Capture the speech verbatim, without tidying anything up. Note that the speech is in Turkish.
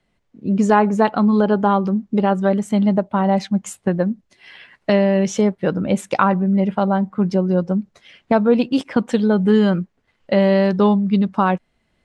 Güzel güzel anılara daldım. Biraz böyle seninle de paylaşmak istedim. Ee, şey yapıyordum, eski albümleri falan kurcalıyordum. Ya böyle ilk hatırladığın e, doğum günü partisi.